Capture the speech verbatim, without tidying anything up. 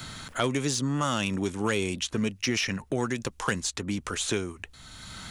Out of his mind with rage, the magician ordered the prince to be pursued.